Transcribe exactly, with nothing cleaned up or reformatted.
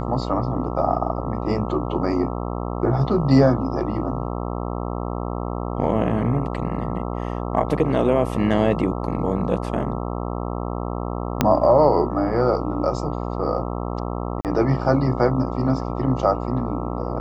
في مصر مثلا بتاع ميتين تلتمية في الحدود دي يعني تقريبا. هو يعني ممكن يعني اعتقد ان اغلبها في النوادي والكومباوندات، فاهم. ما اه ما هي للأسف، آه، يعني ده بيخلي فاهم في ناس كتير مش عارفين